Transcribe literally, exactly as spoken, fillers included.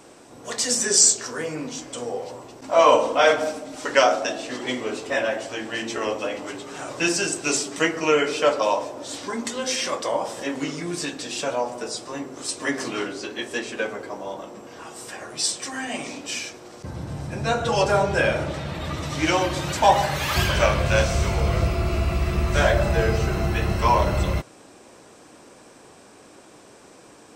What is this strange door? Oh, I forgot that you English can't actually read your own language. No. This is the sprinkler shutoff. Sprinkler shutoff? And we use it to shut off the sprinklers if they should ever come on. How very strange. And that door down there? You don't talk about that door. In fact, there should have been guards on it.